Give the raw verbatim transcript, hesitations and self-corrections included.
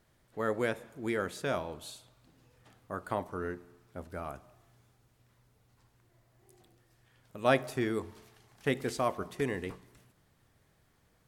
wherewith we ourselves are comforted of God. I'd like to take this opportunity